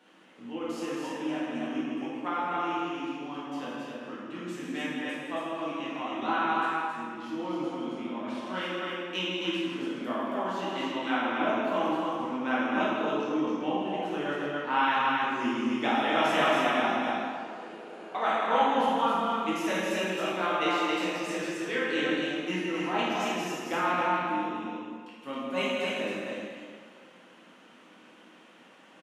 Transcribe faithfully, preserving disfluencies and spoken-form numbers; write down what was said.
The Lord says that we have to be living properly. He's going to, to produce and manifest publicly in our lives. And joy is going to be our strength. Increase is going to be our portion. And no matter what comes, or no matter what goes, we will boldly declare, I believe in God. Everybody say, I believe in God. All right, Romans one, it says, it says the foundation, it says, it says, therein is the righteousness of God from faith to faith.